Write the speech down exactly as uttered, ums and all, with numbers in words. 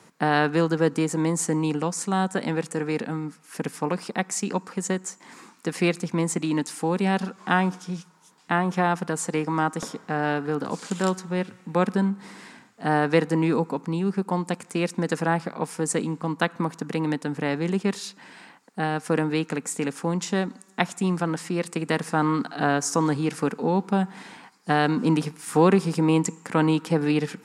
uh, wilden we deze mensen niet loslaten en werd er weer een vervolgactie opgezet. De veertig mensen die in het voorjaar aange- aangaven dat ze regelmatig uh, wilden opgebeld weer- worden, uh, werden nu ook opnieuw gecontacteerd met de vraag of we ze in contact mochten brengen met een vrijwilliger uh, voor een wekelijks telefoontje. achttien van de veertig daarvan uh, stonden hiervoor open. Um, in de vorige gemeentekroniek hebben we hier